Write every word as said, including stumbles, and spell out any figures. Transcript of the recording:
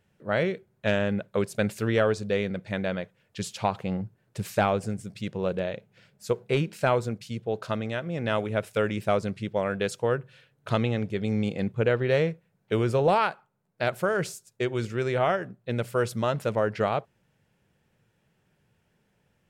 right? And I would spend three hours a day in the pandemic just talking to thousands of people a day. So eight thousand people coming at me, and now we have thirty thousand people on our Discord coming and giving me input every day. It was a lot at first. It was really hard in the first month of our drop.